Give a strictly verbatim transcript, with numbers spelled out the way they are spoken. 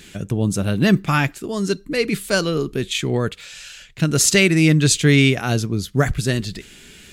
uh, the ones that had an impact, the ones that maybe fell a little bit short, kind of the state of the industry as it was represented